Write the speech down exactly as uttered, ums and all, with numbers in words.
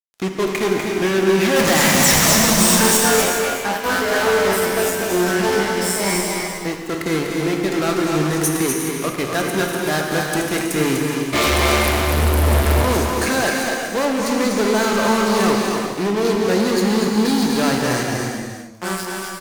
People can barely hear that. I found it out one hundred percent. It's okay, make it louder in the next take. Okay, that's enough of that, let's do take three. Oh, cut! Why would you make the loud audio? You mean by using me right there?